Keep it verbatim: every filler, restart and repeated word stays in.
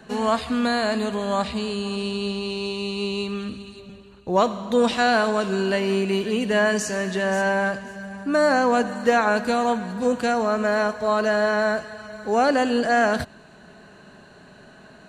الرحمن الرحيم والضحى والليل إذا سجى ما ودعك ربك وما قلى وللآخرة